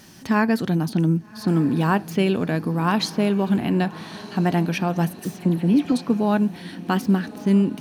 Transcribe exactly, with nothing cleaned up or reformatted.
Tages oder nach so 'nem so 'nem Yard Sale oder Garage Sale Wochenende haben wir dann geschaut, was ist eigentlich los geworden, was macht Sinn